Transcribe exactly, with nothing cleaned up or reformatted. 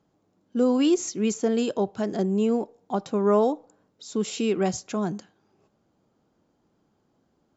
Louis recently opened a new Ootoro Sushi Restaurant